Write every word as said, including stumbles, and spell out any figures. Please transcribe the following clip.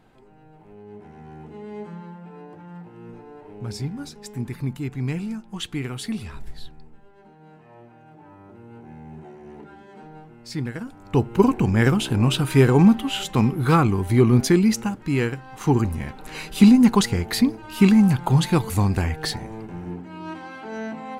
Μαζί μας στην τεχνική επιμέλεια ο Σπύρος Ηλιάδης. Σήμερα το πρώτο μέρος ενός αφιερώματος στον Γάλλο βιολοντσελίστα Πιέρ Φουρνιέ, χίλια εννιακόσια έξι με χίλια εννιακόσια ογδόντα έξι.